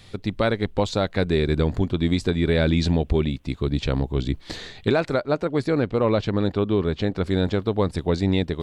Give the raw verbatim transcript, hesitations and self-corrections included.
ti pare che possa accadere da un punto di vista di realismo politico, diciamo così? E l'altra, l'altra questione però, lasciamela introdurre, c'entra fino a un certo punto, anzi quasi niente, con